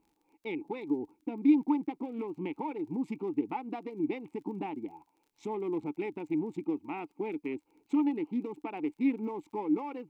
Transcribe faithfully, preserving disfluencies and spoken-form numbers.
El juego también cuenta con los mejores músicos de banda de nivel secundaria. Solo los atletas y músicos más fuertes son elegidos para vestir los colores